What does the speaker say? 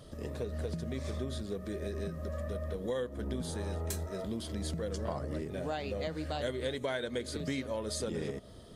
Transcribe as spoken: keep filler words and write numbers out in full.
Because to me, producers are be, it, it, the, the, the word producer is, is, is loosely spread around. Oh, yeah. Right now. Right, you know, everybody. Every, anybody that makes a beat, all of a sudden. Yeah.